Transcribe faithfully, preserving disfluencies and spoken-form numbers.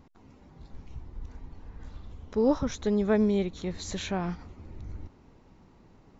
плохо что не в америке в сша